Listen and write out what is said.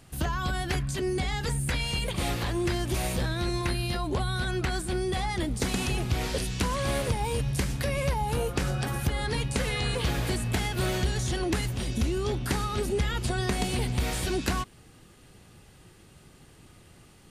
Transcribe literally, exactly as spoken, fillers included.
Flower that you never seen. Under the sun we are one, buzzing energy. Let's pollinate to create a family tree. This evolution with you comes naturally. Some call